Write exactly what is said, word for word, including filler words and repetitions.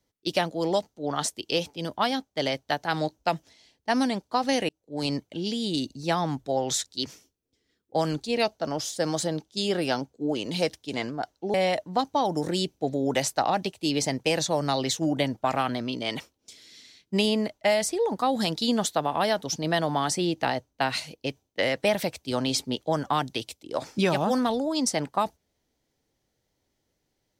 ikään kuin loppuun asti ehtinyt ajattelee tätä, mutta tämmöinen kaveri kuin Lee Jampolski on kirjoittanut semmoisen kirjan kuin, hetkinen, mä luen, Vapaudu riippuvuudesta, addiktiivisen persoonallisuuden paraneminen. Niin silloin kauhean kiinnostava ajatus nimenomaan siitä, että, että perfektionismi on addiktio. Joo. Ja kun mä luin sen kap-